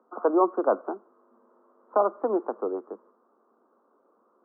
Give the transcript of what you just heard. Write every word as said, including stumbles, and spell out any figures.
di un في غزة صارت سيمي ساتوريتد